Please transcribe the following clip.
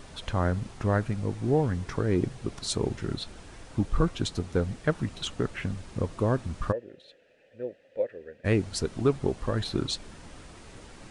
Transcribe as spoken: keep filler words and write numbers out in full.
this time driving a roaring trade with the soldiers, who purchased of them every description of garden produce, milk, butter, and eggs at liberal prices.